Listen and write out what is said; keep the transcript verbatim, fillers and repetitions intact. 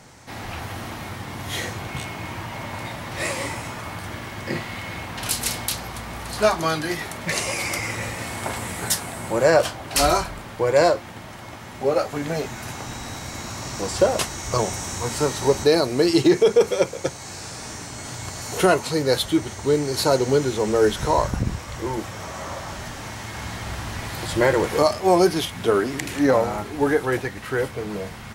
It's not Monday. What up? Huh? What up? What up? What do you mean? What's up? Oh, what's up? What down? Me? I'm trying to clean that stupid wind inside the windows on Mary's car. Ooh. What's the matter with it? Uh, well, it's just dirty. You know, uh, we're getting ready to take a trip and. Uh,